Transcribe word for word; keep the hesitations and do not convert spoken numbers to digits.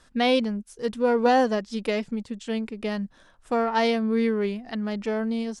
Maidens, it were well that ye gave me to drink again, for I am weary, and my journey is